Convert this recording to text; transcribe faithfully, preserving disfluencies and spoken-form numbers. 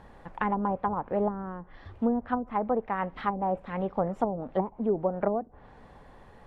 อนามัยตลอดเวลาเมื่อเข้าใช้บริการภายในสถานีขนส่งและอยู่บนรถ